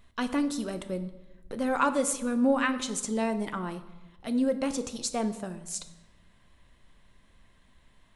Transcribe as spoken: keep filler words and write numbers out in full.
"I thank you, Edwin, but there are others who are more anxious to learn than I, and you had better teach them first."